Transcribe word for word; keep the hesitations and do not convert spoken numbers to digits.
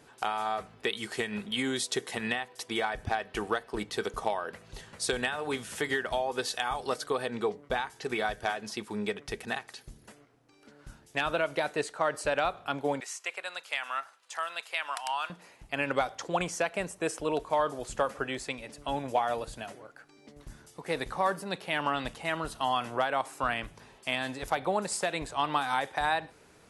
uh, that you can use to connect the iPad directly to the card. So now that we've figured all this out, let's go ahead and go back to the iPad and see if we can get it to connect. Now that I've got this card set up, I'm going to stick it in the camera, turn the camera on, and in about twenty seconds, this little card will start producing its own wireless network. Okay, the card's in the camera and the camera's on right off frame. And if I go into settings on my iPad